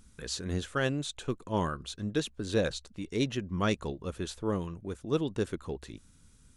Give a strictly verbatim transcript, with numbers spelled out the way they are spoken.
and his friends took arms and dispossessed the aged Michael of his throne with little difficulty.